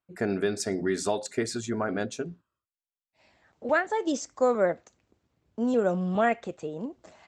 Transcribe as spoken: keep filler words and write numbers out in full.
convincing results cases you might mention? Once I discovered neuromarketing,